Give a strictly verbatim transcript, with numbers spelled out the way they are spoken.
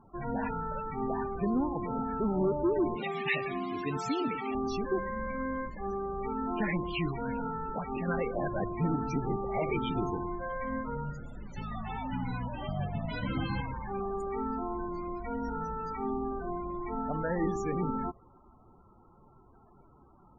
That's, that's the normal. Whoopee. You can see me, can't you? Thank you. What can I ever do to repay you? Amazing.